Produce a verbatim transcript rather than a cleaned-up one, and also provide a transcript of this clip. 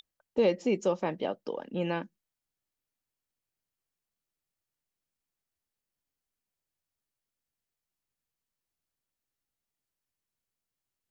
对，自己做饭比较多，你呢？